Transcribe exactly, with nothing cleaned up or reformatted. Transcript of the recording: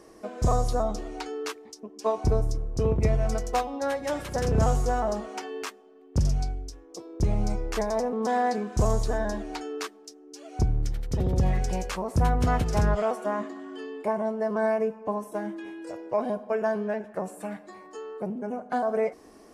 Un poco si tuviera me pongo yo celoso. Tiene cara mariposa. Mira qué cosa más cabrosa. Cara de mariposa. Se coge por la narcosa cuando lo abre.